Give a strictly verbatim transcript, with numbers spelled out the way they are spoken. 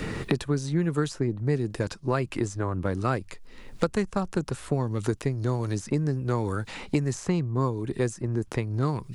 It was universally admitted that like is known by like, but they thought that the form of the thing known is in the knower in the same mode as in the thing known.